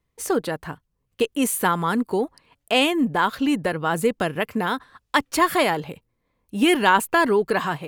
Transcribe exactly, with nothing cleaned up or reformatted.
سوچا تھا کہ اس سامان کو عین داخلی دروازے پر رکھنا اچھا خیال ہے۔ یہ راستہ روک رہا ہے۔